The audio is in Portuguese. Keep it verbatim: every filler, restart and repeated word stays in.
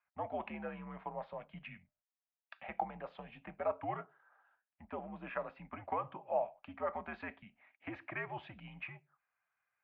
Não coloquei ainda nenhuma informação aqui de recomendações de temperatura. Então vamos deixar assim por enquanto. Ó, o que, que vai acontecer aqui? Reescreva o seguinte,